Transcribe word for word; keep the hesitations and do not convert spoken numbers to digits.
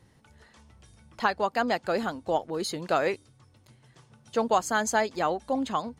泰國今日舉行國會選舉。中國山西有工廠